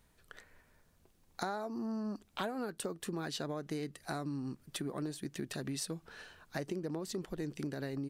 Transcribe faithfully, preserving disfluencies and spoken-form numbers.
Um, I don't want to talk too much about that, um, to be honest with you, Tabiso. I think the most important thing that I